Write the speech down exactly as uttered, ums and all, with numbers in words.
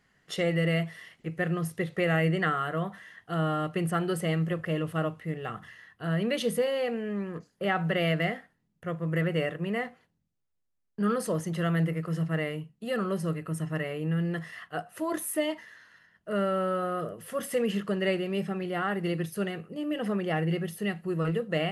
cedere e per non sperperare denaro, eh, pensando sempre, ok, lo farò più in là. Eh, invece se mh, è a breve, proprio a breve termine, non lo so sinceramente che cosa farei. Io non lo so che cosa farei. Non- eh, forse, eh, forse mi circonderei dei miei familiari, delle persone, nemmeno familiari, delle persone a cui voglio bene